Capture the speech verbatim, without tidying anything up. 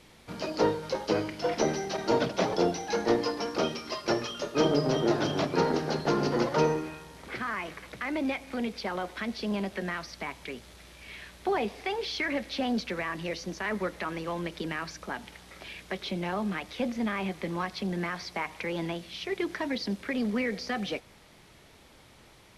Hi, I'm Annette Funicello, punching in at the Mouse Factory. Boy, things sure have changed around here since I worked on the old Mickey Mouse Club. But you know, my kids and I have been watching the Mouse Factory, and they sure do cover some pretty weird subjects.